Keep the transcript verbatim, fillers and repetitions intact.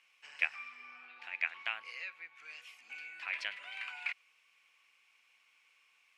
假，太簡單，太真。